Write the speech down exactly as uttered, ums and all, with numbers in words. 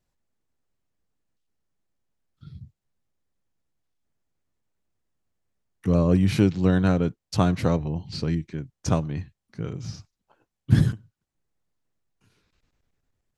Well, you should learn how to time travel so you could tell me because